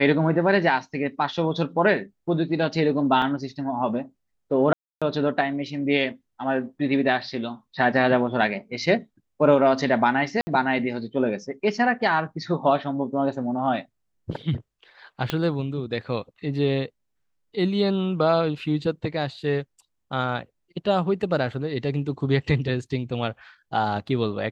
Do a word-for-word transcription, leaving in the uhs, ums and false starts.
এরকম হইতে পারে যে আজ থেকে পাঁচশো বছর পরের প্রযুক্তিটা হচ্ছে এরকম বানানো সিস্টেম হবে। তো ওরা হচ্ছে তো টাইম মেশিন দিয়ে আমাদের পৃথিবীতে আসছিল সাড়ে চার হাজার বছর আগে এসে, পরে ওরা হচ্ছে এটা বানাইছে, বানাই দিয়ে হচ্ছে চলে গেছে। এছাড়া কি আর কিছু হওয়া সম্ভব তোমার কাছে মনে হয়? আসলে বন্ধু দেখো, এই যে এলিয়েন বা ফিউচার থেকে আসছে, আহ এটা হইতে পারে। আসলে এটা কিন্তু খুবই একটা ইন্টারেস্টিং তোমার আহ কি বলবো